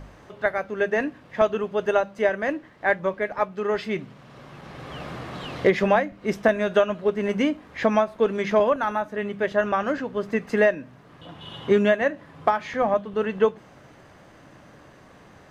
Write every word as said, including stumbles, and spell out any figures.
টাকা তুলে দেন সদর উপজেলার চেয়ারম্যান অ্যাডভোকেট আব্দুর রশিদ। এই সময় স্থানীয় জনপ্রতিনিধি, সমাজকর্মী সহ নানা শ্রেণী পেশার মানুষ উপস্থিত ছিলেন। ইউনিয়নের পাঁচশো হতদরিদ্র